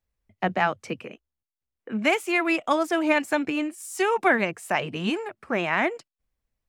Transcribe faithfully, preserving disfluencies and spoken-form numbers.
about ticketing. This year, we also have something super exciting planned.